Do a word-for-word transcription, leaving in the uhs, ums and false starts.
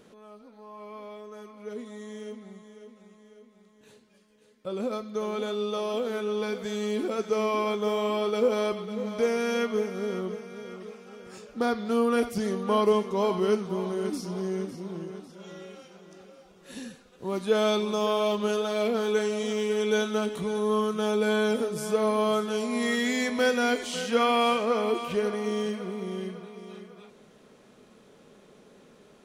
الحمد لله الذي هدانا لهدم ممنونتي ما رو قابل دونستیم وجعلنا من أهله لنكون لإحسانه من الشاكرين